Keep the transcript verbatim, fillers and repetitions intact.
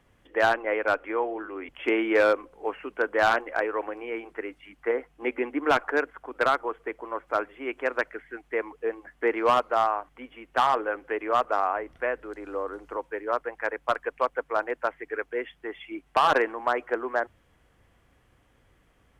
de ani ai radioului, cei o sută de ani ai României întregite. Ne gândim la cărți cu dragoste, cu nostalgie, chiar dacă suntem în perioada digitală, în perioada iPad-urilor, într-o perioadă în care parcă toată planeta se grăbește și pare numai că lumea